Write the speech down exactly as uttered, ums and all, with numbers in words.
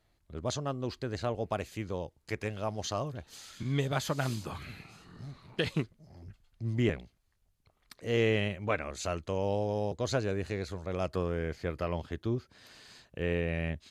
¿Les va sonando a ustedes algo parecido que tengamos ahora? Me va sonando. Bien. Eh, bueno, saltó cosas, ya dije que es un relato de cierta longitud. Eh,